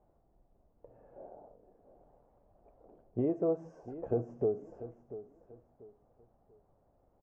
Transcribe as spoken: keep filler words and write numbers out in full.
Jesus Christus